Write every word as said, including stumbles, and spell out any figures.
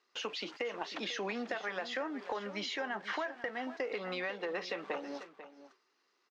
subsistemas y su interrelación condicionan fuertemente el nivel de desempeño.